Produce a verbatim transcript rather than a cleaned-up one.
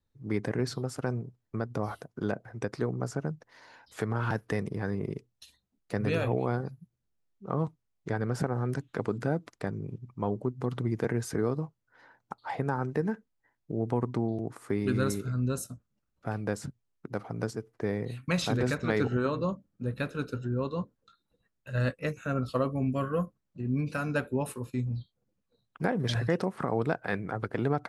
بيدرسوا مثلا مادة واحدة، لا انت تلاقيهم مثلا في معهد تاني يعني. كان اللي طبيعي. هو اه يعني مثلا عندك ابو الدهب كان موجود برضو بيدرس رياضة هنا عندنا، وبرضو في بيدرس في هندسة. في هندسة. ده في هندسة في ماشي، هندسة دكاترة مايو. الرياضة دكاترة الرياضة آه احنا بنخرجهم بره لأن أنت عندك وفرة فيهم. لا مش آه حكاية وفرة أو لأ، أنا بكلمك